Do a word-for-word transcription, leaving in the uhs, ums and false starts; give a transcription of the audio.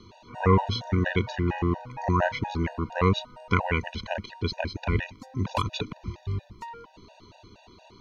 Those who made it to the directions that we proposed, that way I can just kind of keep this nice and tidy and collapse it.